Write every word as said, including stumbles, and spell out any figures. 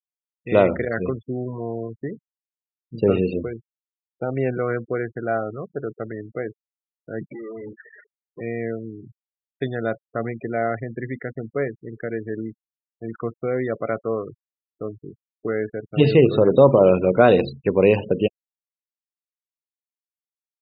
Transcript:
eh, claro, crear sí, consumo, ¿sí? sí, sí, Entonces, sí. pues, también lo ven por ese lado, ¿no? Pero también, pues, hay que em, señalar también que la gentrificación, pues, encarece el, el costo de vida para todos. Entonces, puede ser Sí, también sí, un sobre problema. todo para los locales, que por ahí hasta tienen